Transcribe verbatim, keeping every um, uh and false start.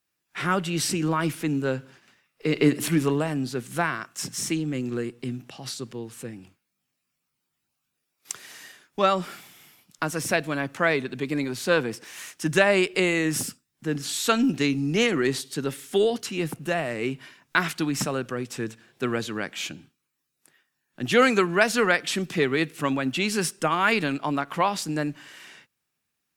How do you see life in the in, through the lens of that seemingly impossible thing? Well, as I said when I prayed at the beginning of the service, today is the Sunday nearest to the fortieth day after we celebrated the resurrection. And during the resurrection period, from when Jesus died and on that cross, and then